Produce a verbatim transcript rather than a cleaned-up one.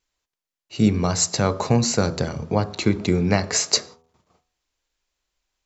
He must consider what to do next.